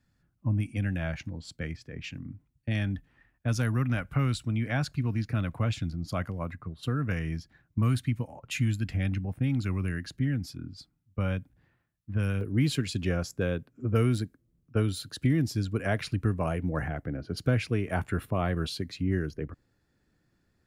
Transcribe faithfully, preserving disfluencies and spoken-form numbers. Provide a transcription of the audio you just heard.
on the International Space Station. And as I wrote in that post, when you ask people these kind of questions in psychological surveys, most people choose the tangible things over their experiences. But the research suggests that those those experiences would actually provide more happiness, especially after five or six years. They